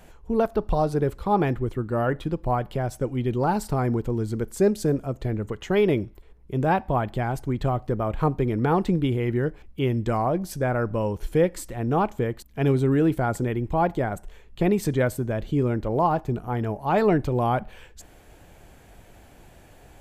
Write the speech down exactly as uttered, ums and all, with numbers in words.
who left a positive comment with regard to the podcast that we did last time with Elizabeth Simpson of Tenderfoot Training. In that podcast, we talked about humping and mounting behavior in dogs that are both fixed and not fixed, and it was a really fascinating podcast. Kenny suggested that he learned a lot, and I know I learned a lot.